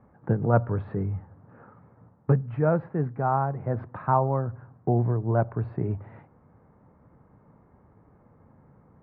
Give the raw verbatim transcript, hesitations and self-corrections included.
than leprosy. But just as God has power over leprosy,